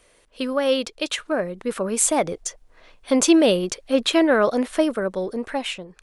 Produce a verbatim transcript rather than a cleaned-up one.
He weighed each word before he said it, and he made a general unfavorable impression.